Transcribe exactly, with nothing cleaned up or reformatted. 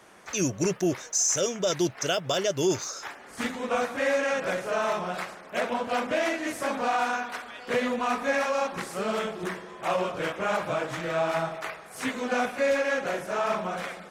e o grupo Samba do Trabalhador. Segunda-feira é das almas, é bom também de sambar. Tem uma vela pro santo, a outra é pra vadiar. Segunda-feira é das almas.